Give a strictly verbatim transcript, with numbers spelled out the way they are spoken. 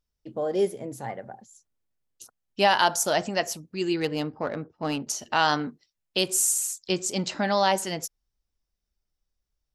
people. It is inside of us. Yeah, absolutely. I think that's a really, really important point. Um, it's, it's internalized and it's